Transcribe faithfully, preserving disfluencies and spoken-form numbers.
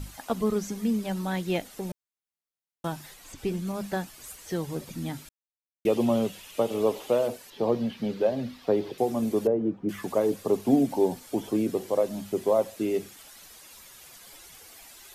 або розуміння має спільнота з цього дня? Я думаю, перш за все, сьогоднішній день – це і спомин людей, які шукають притулку у своїй безпорадній ситуації.